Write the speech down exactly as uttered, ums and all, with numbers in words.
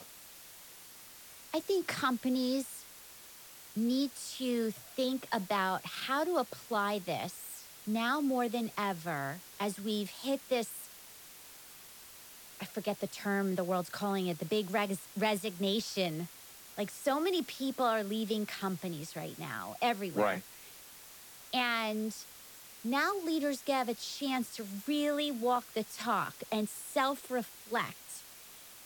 I think companies need to think about how to apply this now more than ever as we've hit this, I forget the term the world's calling it, the big res- resignation. Like so many people are leaving companies right now, everywhere. Right. And now leaders get a chance to really walk the talk and self-reflect